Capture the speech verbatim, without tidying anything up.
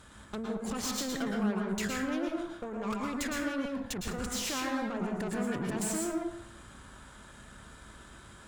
On the question of my returning or not returning to Perthshire by the government vessel,